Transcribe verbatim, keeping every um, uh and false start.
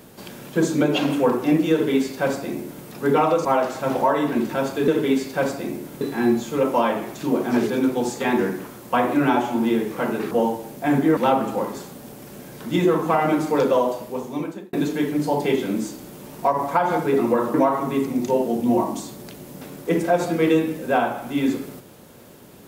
Just mentioned for India-based testing. Regardless, products have already been tested, India-based testing, and certified to an identical standard by internationally accredited well and Bureau laboratories. These requirements were developed with limited industry consultations, are practically unworkable, remarkably from global norms. It's estimated that these